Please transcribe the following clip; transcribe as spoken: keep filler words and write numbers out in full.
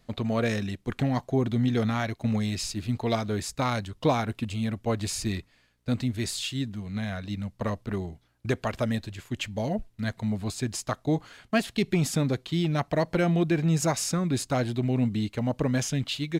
ponto Morelli, porque um acordo milionário como esse, vinculado ao estádio, claro que o dinheiro pode ser tanto investido, né, ali no próprio departamento de futebol, né, como você destacou, mas fiquei pensando aqui na própria modernização do estádio do Morumbi, que é uma promessa antiga